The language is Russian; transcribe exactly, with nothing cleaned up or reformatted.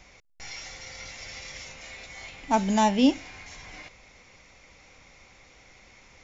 обнови